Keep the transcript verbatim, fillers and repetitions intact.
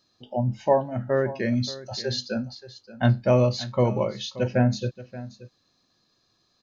On former Hurricanes assistant and Dallas Cowboys defensive